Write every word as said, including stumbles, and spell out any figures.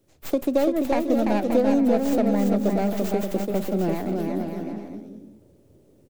So today we're talking about dealing with someone with a narcissistic personality.